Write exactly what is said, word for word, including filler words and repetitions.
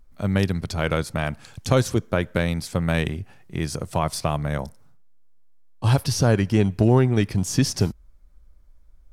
a meat and potatoes man. Toast with baked beans for me is a five-star meal. I have to say it again, boringly consistent.